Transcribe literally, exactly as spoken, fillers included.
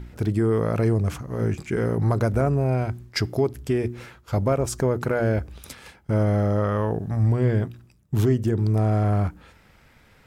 районов Магадана, Чукотки, Хабаровского края. Мы выйдем на